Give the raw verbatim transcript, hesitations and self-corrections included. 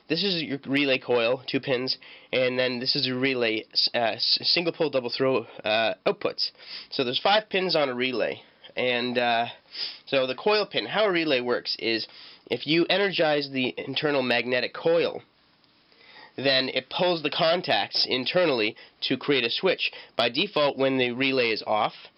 This is your relay coil, two pins, and then this is a relay, uh, single pole, double throw uh, outputs. So there's five pins on a relay, and uh, so the coil pin, how a relay works is if you energize the internal magnetic coil, then it pulls the contacts internally to create a switch. By default, when the relay is off,